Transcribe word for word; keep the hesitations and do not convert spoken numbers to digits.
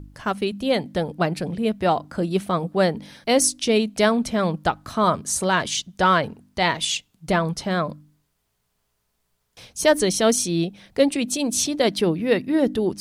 咖啡店等完整列表，可以访问 s j downtown dot com slash dine dash downtown。下则消息，根据近期的九月月度